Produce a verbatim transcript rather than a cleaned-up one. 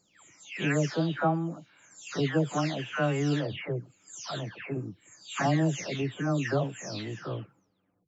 getting some, we get some extra real estate on the screen, minus additional dogs and whistles.